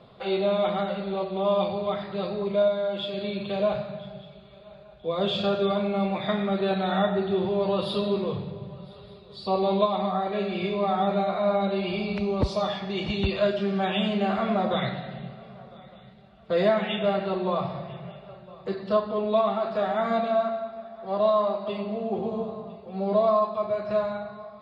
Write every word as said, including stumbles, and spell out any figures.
لا إله إلا الله وحده لا شريك له وأشهد أن محمدًا عبده ورسوله صلى الله عليه وعلى آله وصحبه أجمعين أما بعد فيا عباد الله اتقوا الله تعالى وراقبوه مراقبة